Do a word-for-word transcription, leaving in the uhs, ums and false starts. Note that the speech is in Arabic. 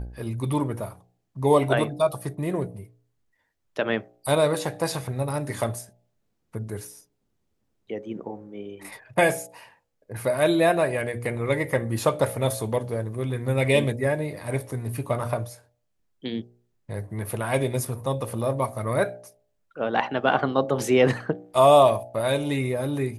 الجذور بتاعته. جوه الجذور ايوه. بتاعته في اتنين واتنين. تمام. انا يا باشا اكتشف ان انا عندي خمسه في الضرس. يا دين امي. بس فقال لي انا يعني، كان الراجل كان بيشكر في نفسه برضه يعني، بيقول لي ان انا مم. جامد يعني، عرفت ان في قناه خمسه. مم. يعني إن في العادي الناس بتنظف الاربع قنوات. آه، لا احنا بقى هننضف زيادة. اه فقال لي قال لي